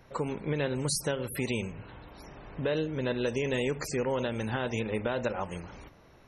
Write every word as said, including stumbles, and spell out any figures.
من المستغفرين بل من الذين يكثرون من هذه العبادة العظيمة.